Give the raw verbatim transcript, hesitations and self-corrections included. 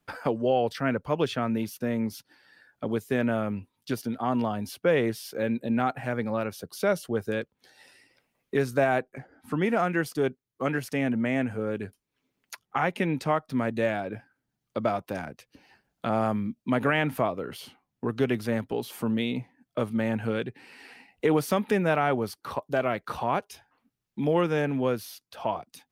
a wall trying to publish on these things uh, within um, just an online space and, and not having a lot of success with it, is that for me to understood, understand manhood, I can talk to my dad about that. Um, my grandfathers were good examples for me of manhood. It was something that I was that I caught more than was taught.